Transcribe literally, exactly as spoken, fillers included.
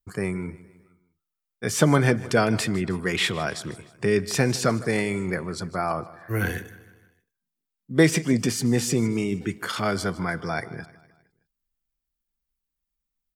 thing that someone had done to me to racialize me. They had sent something that was about right. basically dismissing me because of my blackness.